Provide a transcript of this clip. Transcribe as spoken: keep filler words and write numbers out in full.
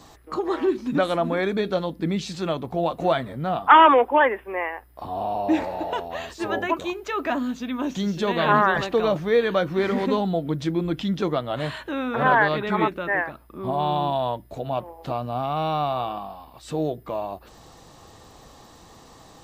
困るんです、ね、だからもうエレベーター乗って密室になると怖い、怖いねんな。ああもう怖いですね。ああでまた緊張感走りますし、ね、緊張感、人が増えれば増えるほどもう自分の緊張感がね、うん、あエレベーターとか、うん、ああ困ったな。そうか。